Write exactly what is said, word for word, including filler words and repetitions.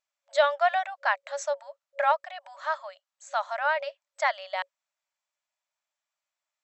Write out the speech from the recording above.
ଜଙ୍ଗଲରୁ କାଠ ସବୁ ଟ୍ରକରେ ବୁହା ହୋଇ ସହର ଆଡ଼େ ଚାଲିଲା।